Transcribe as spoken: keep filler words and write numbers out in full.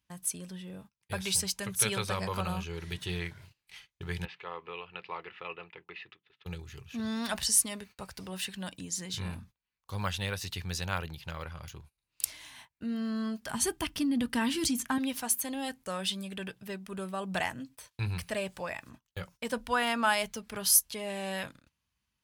cíl, že jo. Pak Jasně. když seš ten tak cíl, to je ta tak zábavná, jako no. že jo, kdyby ti, kdybych dneska byl hned Lagerfeldem, tak bych si tu cestu neužil, že mm, a přesně by pak to bylo všechno easy, že jo. Mm. Koho máš nejradši těch mezinárodních návrhářů? Mm, to asi taky nedokážu říct, ale mě fascinuje to, že někdo vybudoval brand, mm-hmm. který je pojem. Jo. Je to pojem a je to prostě